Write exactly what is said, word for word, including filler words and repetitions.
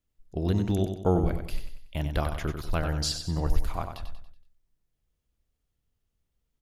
Lyndall Urwick and Doctor Clarence Northcott.